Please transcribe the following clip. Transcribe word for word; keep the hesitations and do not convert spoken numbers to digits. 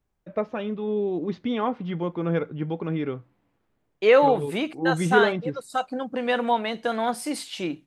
tá saindo o spin-off de Boku no Hero, de Boku no Hero, que é Eu o, vi que o tá Vigilantes. saindo, só que num primeiro momento eu não assisti.